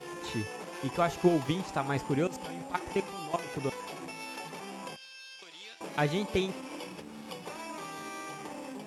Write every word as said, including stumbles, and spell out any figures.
e que eu acho que o ouvinte está mais curioso, que é o impacto econômico do... A gente tem